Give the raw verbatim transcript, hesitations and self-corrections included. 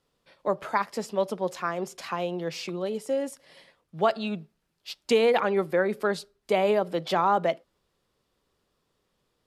or practice multiple times tying your shoelaces, what you did on your very first day of the job at